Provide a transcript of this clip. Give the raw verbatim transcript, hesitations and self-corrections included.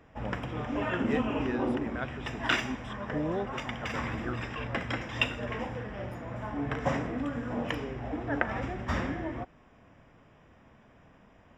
It is a mattress that sleeps cool, doesn't have that weird.